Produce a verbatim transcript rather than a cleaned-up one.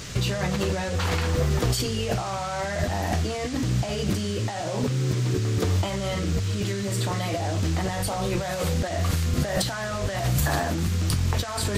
And he wrote T R N A D O, and then he drew his tornado, and that's all he wrote. But the child that um, Josh was